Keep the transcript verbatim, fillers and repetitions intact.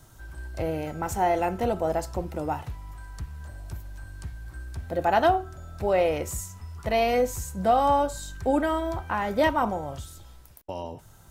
Eh, más adelante lo podrás comprobar. ¿Preparado? Pues tres, dos, uno, allá vamos. Wow.